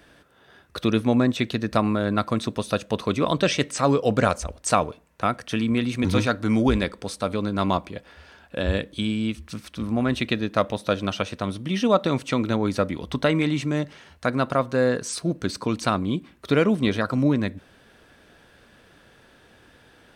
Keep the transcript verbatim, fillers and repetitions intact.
który w momencie, kiedy tam na końcu postać podchodziła, on też się cały obracał, cały, tak? Czyli mieliśmy mhm. coś jakby młynek postawiony na mapie. I w, w momencie, kiedy ta postać nasza się tam zbliżyła, to ją wciągnęło i zabiło. Tutaj mieliśmy tak naprawdę słupy z kolcami, które również jak młynek